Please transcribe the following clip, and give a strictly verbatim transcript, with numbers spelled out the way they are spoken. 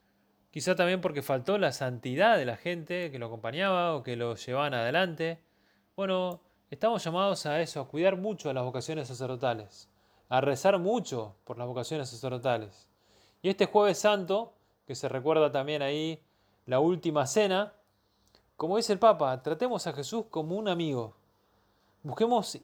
Quizá también porque faltó la santidad de la gente que lo acompañaba o que lo llevaban adelante. Bueno, estamos llamados a eso, a cuidar mucho a las vocaciones sacerdotales, a rezar mucho por las vocaciones sacerdotales. Y este Jueves Santo, que se recuerda también ahí la última cena, como dice el Papa, tratemos a Jesús como un amigo. Busquemos